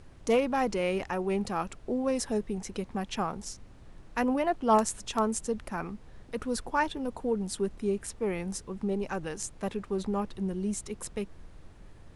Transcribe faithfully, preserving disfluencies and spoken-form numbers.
Day by day I went out, always hoping to get my chance, and when at last the chance did come, it was quite in accordance with the experience of many others that it was not in the least expected.